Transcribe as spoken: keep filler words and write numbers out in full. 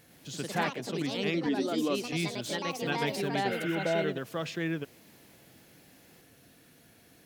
just attacking. Somebody's angry that you love Jesus. And that makes them either feel bad or they're frustrated.